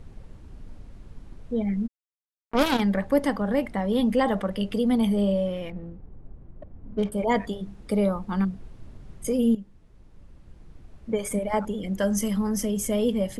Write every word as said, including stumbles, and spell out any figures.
Bien. Bien, respuesta correcta, bien, claro, porque crímenes de, de Cerati, creo, ¿o no? Sí, de Cerati, entonces once y seis de